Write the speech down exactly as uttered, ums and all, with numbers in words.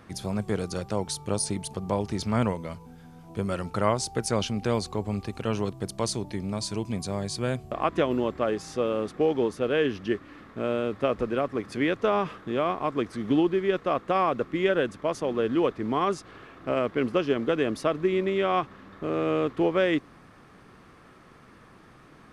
Līdz vēl nepieredzēt augstas prasības pat Baltijas mērogā. Piemēram, krāsa speciāli šim teleskopam tika ražota pēc pasūtījuma NASA rūpnīca A S V. Atjaunotais spogulis ar ežģi tā tad ir atlikts vietā, jā, atlikts gludi vietā. Tāda pieredze pasaulē ir ļoti maz. Pirms dažiem gadiem Sardīnijā to veids.